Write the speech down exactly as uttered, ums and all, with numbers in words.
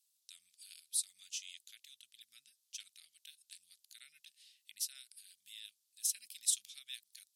සමාජීය කටයුතු පිළිබඳ ජනතාවට දැනුවත් කරන්නට. ඒ නිසා මේ සැනකිලි ස්වභාවයක් ගත්